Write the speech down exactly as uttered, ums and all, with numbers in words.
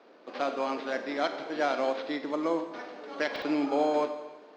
ਦਿਵਾਨ society ਅੱਠ ਹਜ਼ਾਰ ਔਰ ਸਟਰੀਟ ਵੱਲੋਂ ਟੈਕਸ ਨੂੰ ਬਹੁਤ